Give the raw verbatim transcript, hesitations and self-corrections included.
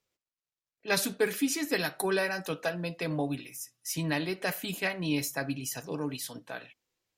Las superficies de la cola eran totalmente móviles, sin aleta fija ni estabilizador horizontal.